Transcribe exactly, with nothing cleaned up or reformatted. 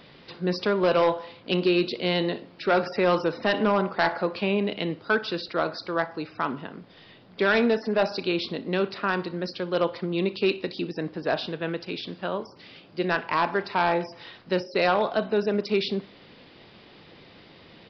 Mister Little engage in drug sales of fentanyl and crack cocaine and purchase drugs directly from him. During this investigation, at no time did Mister Little communicate that he was in possession of imitation pills. He did not advertise the sale of those imitation